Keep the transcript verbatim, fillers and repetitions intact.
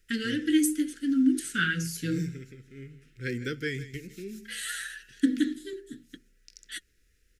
Agora parece que tá ficando muito fácil. Ainda bem.